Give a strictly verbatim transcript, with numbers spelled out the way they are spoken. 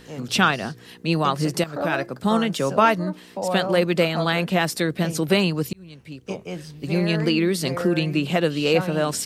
of China. Meanwhile, his Democratic opponent, Joe Biden, spent Labor Day in Lancaster, Pennsylvania with union people. The union leaders, including the head of the A F L